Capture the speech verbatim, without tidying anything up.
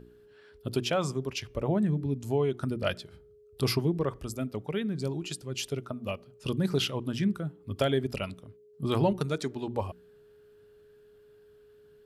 На той час з виборчих перегонів вибули двоє кандидатів. Тож у виборах президента України взяли участь двадцять чотири кандидати. Серед них лише одна жінка – Наталія Вітренко. Загалом кандидатів було багато.